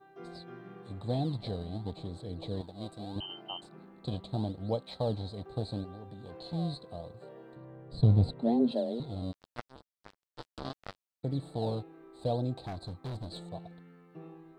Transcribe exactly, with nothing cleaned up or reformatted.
A grand jury, which is a jury that meets to determine what charges a person will be accused of. So this grand jury in thirty-four felony counts of business fraud.